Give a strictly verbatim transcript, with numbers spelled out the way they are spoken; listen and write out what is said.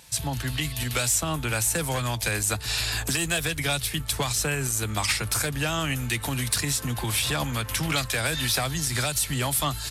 public du bassin de la Sèvre nantaise. Les navettes gratuites Thouars seize marchent très bien. Une des conductrices nous confirme tout l'intérêt du service gratuit. Enfin,